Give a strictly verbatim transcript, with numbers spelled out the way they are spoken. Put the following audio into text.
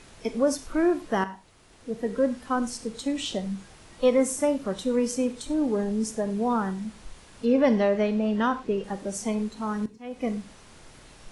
It was proved that, with a good constitution, it is safer to receive two wounds than one, even though they may not be at the same time taken.